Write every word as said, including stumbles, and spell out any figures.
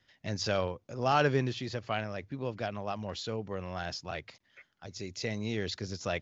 And so a lot of industries have finally, like, people have gotten a lot more sober in the last, like, I'd say ten years, because it's like,